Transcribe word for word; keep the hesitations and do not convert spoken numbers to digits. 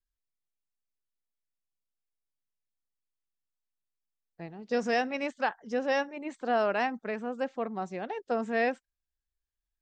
Bueno, yo soy administra, yo soy administradora de empresas de formación, entonces